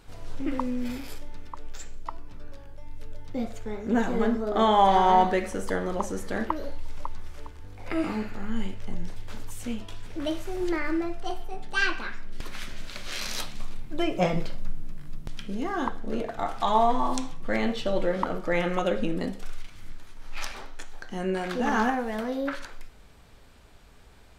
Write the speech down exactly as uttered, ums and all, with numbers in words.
Mm. This one. That one? Oh, big sister and little sister. All right, and let's see. This is Mama, this is Dada. The end. Yeah, we are all grandchildren of Grandmother Human. And then that. Yeah, really?